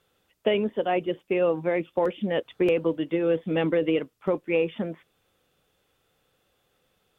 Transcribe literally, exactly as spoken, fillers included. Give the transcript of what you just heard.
things that I just feel very fortunate to be able to do as a member of the Appropriations